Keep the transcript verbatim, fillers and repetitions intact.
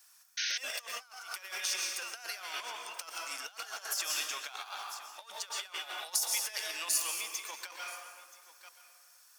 Bentornati cari amici nintendari a una nuova puntata di La Redazione Gioca A. Oggi abbiamo ospite il nostro mitico cap...